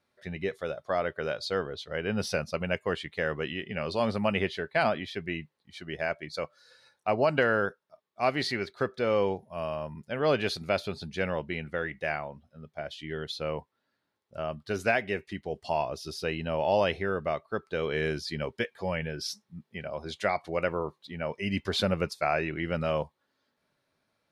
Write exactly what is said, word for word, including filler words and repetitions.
to get for that product or that service, right? In a sense, I mean, of course you care, but you, you know, as long as the money hits your account, you should be, you should be happy. So I wonder, obviously with crypto um, and really just investments in general being very down in the past year or so, um, does that give people pause to say, you know, all I hear about crypto is, you know, Bitcoin is, you know, has dropped whatever, you know, eighty percent of its value, even though